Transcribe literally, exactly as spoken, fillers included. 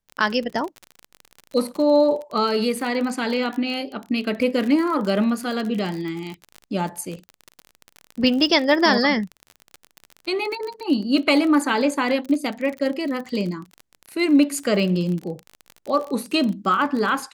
आगे बताओ। उसको अ, ये सारे मसाले आपने अपने इकट्ठे करने हैं और गरम मसाला भी डालना है याद से। भिंडी के अंदर डालना और है? नहीं नहीं नहीं नहीं नहीं, ये पहले मसाले सारे अपने सेपरेट करके रख लेना, फिर मिक्स करेंगे इनको, और उसके बाद लास्ट